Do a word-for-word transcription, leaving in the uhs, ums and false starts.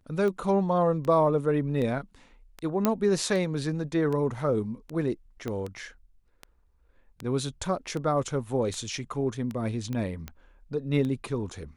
And though Colmar and Basle are very near, it will not be the same as in the dear old home, will it, George?" There was a touch about her voice as she called him by his name that nearly killed him.